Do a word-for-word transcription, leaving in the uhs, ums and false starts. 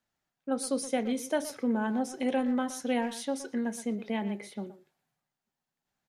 Los socialistas rumanos eran más reacios en la simple anexión.